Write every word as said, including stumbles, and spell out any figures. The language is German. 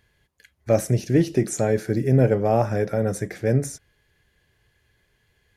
Was nicht wichtig sei für die innere Wahrheit einer Sequenz.